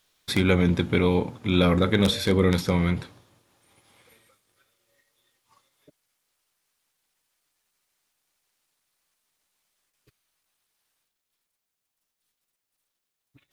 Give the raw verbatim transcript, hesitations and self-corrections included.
posiblemente, pero la verdad que no estoy seguro en este momento.